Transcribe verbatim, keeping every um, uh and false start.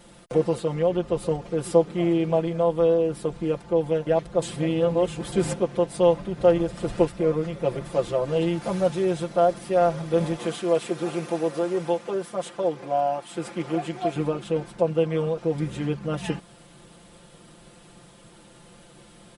Bo to są miody, to są soki malinowe, soki jabłkowe, jabłka, szwinie, no wszystko to, co tutaj jest przez polskiego rolnika wytwarzane i mam nadzieję, że ta akcja będzie cieszyła się dużym powodzeniem, bo to jest nasz hołd dla wszystkich ludzi, którzy walczą z pandemią COVID dziewiętnaście.